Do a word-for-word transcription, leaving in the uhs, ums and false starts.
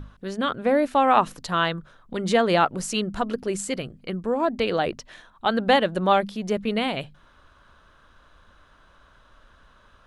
It was not very far off the time when Jelliot was seen publicly sitting, in broad daylight, on the bed of the Marquis d'Épinay.